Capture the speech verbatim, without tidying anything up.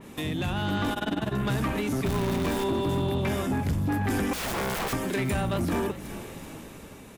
El alma en prisión regaba su